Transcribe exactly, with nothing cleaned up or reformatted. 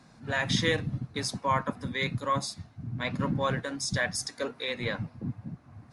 Blackshear is part of the Waycross Micropolitan Statistical Area.